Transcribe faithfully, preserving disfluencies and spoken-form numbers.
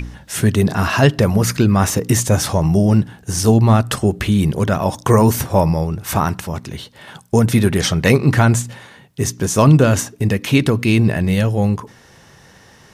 Für den Erhalt der Muskelmasse ist das Hormon Somatropin oder auch Growth Hormone verantwortlich. Und wie du dir schon denken kannst, ist besonders in der ketogenen Ernährung